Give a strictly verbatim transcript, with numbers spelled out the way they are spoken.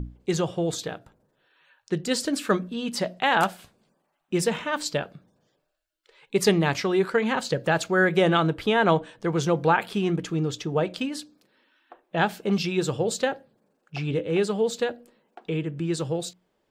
is a whole step. The distance from E to F is a half step. It's a naturally occurring half step. That's where, again, on the piano, there was no black key in between those two white keys. F and G is a whole step. G to A is a whole step. A to B is a whole step.